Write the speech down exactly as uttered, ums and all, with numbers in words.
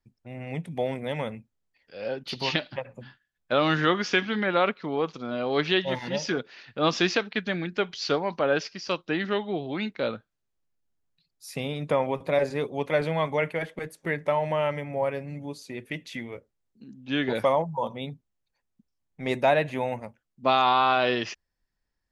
muito bons, né, mano? É, Tipo, tinha- era um jogo sempre melhor que o outro, né? Hoje é aham. difícil. Eu não sei se é porque tem muita opção, mas parece que só tem jogo ruim, cara. Sim, então, vou trazer, vou trazer um agora que eu acho que vai despertar uma memória em você, efetiva. Vou Diga. falar o nome, hein? Medalha de honra. Vai.